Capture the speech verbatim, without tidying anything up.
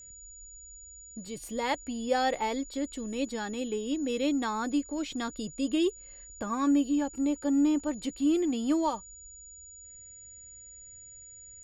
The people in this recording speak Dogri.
जिसलै पी. आर. ऐल्ल. च चुने जाने लेई मेरे नांऽ दी घोशना कीती गेई तां मिगी अपने कन्नें पर जकीन नेईं होआ!